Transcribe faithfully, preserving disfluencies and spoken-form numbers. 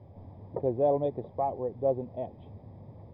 because that'll make a spot where it doesn't etch.